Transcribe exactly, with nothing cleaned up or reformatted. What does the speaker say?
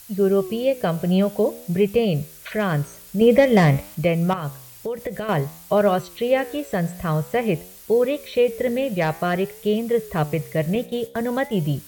यूरोपीय कंपनियों को ब्रिटेन, फ्रांस, नीदरलैंड, डेनमार्क, पुर्तगाल और ऑस्ट्रिया की संस्थाओं सहित पूरे क्षेत्र में व्यापारिक केंद्र स्थापित करने की अनुमति दी।